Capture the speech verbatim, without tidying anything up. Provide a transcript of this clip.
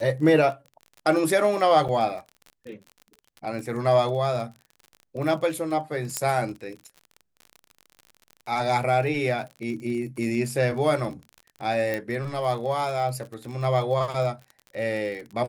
Eh, mira, anunciaron una vaguada. Sí. Anunciaron una vaguada. Una persona pensante agarraría y, y, y dice, bueno, eh, viene una vaguada, se aproxima una vaguada, eh, vamos